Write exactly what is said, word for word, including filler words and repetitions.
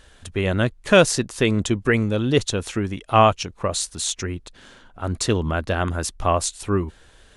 It be an accursed thing to bring the litter through the arch across the street until Madame has passed through.